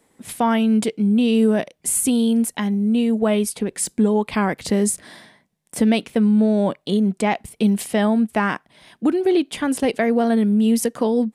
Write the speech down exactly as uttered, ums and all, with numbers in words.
find new scenes and new ways to explore characters to make them more in depth in film that wouldn't really translate very well in a musical,